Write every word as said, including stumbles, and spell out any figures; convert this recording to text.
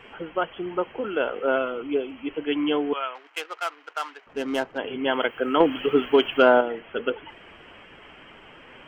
ህዝባችን በኩል የተገኘው ውጤት በጣም በጣም ደስ የሚያመረክን ነው። ብዙ ህዝቦች በ